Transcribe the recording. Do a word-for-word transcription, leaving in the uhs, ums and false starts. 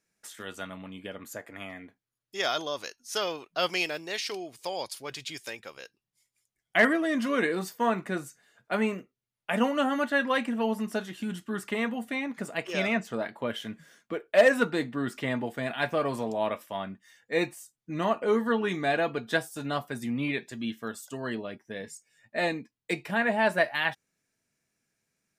extras in them when you get them secondhand. Yeah, I love it. So, I mean, initial thoughts, what did you think of it? I really enjoyed it. It was fun, because, I mean, I don't know how much I'd like it if I wasn't such a huge Bruce Campbell fan, because I can't yeah. answer that question. But as a big Bruce Campbell fan, I thought it was a lot of fun. It's not overly meta, but just enough as you need it to be for a story like this. And it kind of has that Ash